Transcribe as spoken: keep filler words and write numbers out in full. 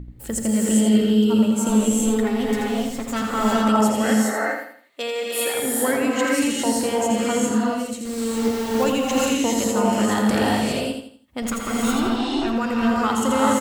if it's going to be amazing, right? That's not how things work. It's where you choose to focus and how you to what you choose to focus on for that day. And so for me, I want to be positive